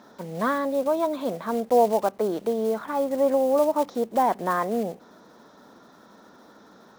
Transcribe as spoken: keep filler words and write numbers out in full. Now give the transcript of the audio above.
หันหน้านี่ก็ยังเห็นทำตัวปกติดีใครจะไปรู้แล้วว่าเขาคิดแบบนั้น